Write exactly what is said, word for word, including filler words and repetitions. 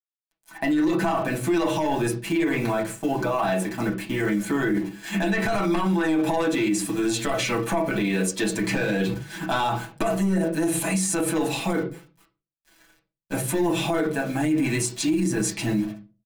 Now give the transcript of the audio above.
And you look up, and through the hole there's peering like four guys are kind of peering through, and they're kind of mumbling apologies for the destruction of property that's just occurred. Uh, but their, their faces are full of hope. They're full of hope that maybe this Jesus can